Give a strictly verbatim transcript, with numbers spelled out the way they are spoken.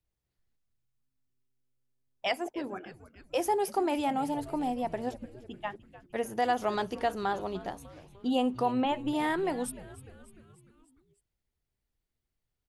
Esa es muy buena. Esa no es comedia, no, esa no es comedia, pero esa es romántica. Pero es de las románticas más bonitas. Y en comedia me gusta.